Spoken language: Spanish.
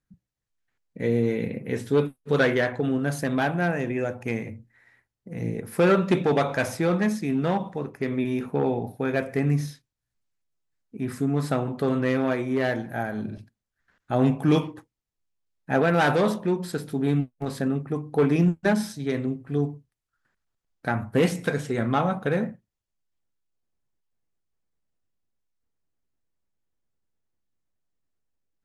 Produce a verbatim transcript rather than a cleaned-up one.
Eh, estuve por allá como una semana debido a que eh, fueron tipo vacaciones y no porque mi hijo juega tenis y fuimos a un torneo ahí al, al- a un club. Ah, bueno, a dos clubs estuvimos en un club Colinas y en un club Campestre se llamaba, creo.